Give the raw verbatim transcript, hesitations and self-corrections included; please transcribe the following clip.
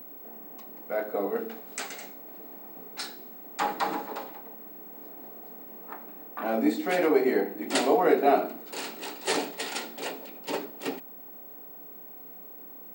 back cover. Now this tray over here, you can lower it down.